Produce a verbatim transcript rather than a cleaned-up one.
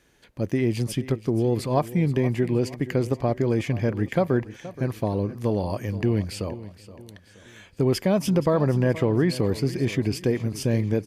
But the agency took the wolves off the endangered list because the population had recovered and followed the law in doing so. The Wisconsin Department of Natural Resources issued a statement saying that